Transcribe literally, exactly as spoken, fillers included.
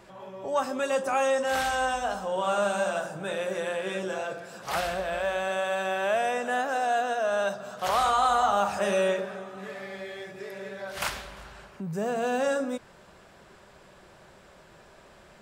واحملت عينه واحملك عينه راحي دمي